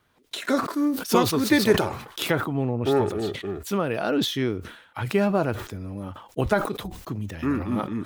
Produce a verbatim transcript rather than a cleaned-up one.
企画枠で出た企画ものの人たち、うんうんうん、つまりある種秋葉原っていうのがオタク特区みたいなのが